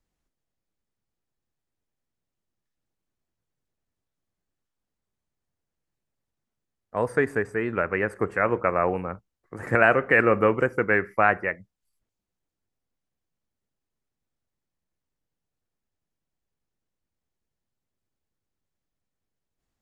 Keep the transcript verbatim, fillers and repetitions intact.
Oh, sí, sí, sí, lo había escuchado cada una. Claro que los nombres se me fallan.